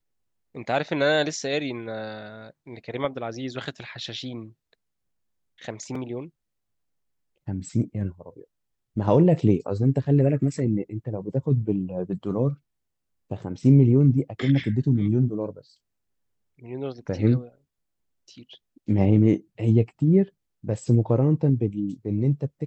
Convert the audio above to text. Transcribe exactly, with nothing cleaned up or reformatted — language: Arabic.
انت عارف ان انا لسه قاري ان ان كريم عبد العزيز واخد في الحشاشين خمسين مليون. خمسين يا نهار ابيض. ما هقول لك ليه، اصل انت خلي بالك مثلا ان انت لو بتاخد بال... بالدولار، ف خمسين مليون دي اكنك اديته مم. مليون دولار بس. مليون دولار ده كتير فاهم؟ قوي، كتير. ما هي هي كتير، بس مقارنة بال... بان انت